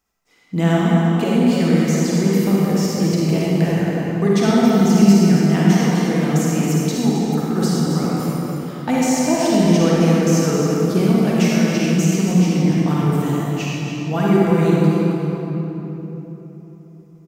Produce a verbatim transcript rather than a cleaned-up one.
Now, getting curious is refocused into getting better, where Jonathan is using your natural curiosity as a tool for personal growth. I especially enjoyed the episode with Yale lecturer James Kimmel Junior on revenge. Why your brain